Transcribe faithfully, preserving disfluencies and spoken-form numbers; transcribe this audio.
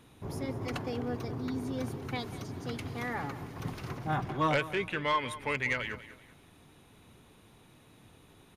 Says that they were the easiest pets to take care of. Ah, well, I think your mom is pointing out your